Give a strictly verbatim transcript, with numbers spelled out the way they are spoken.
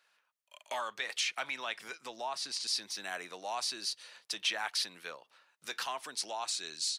are a bitch. I mean, like the, the losses to Cincinnati, the losses to Jacksonville, the conference losses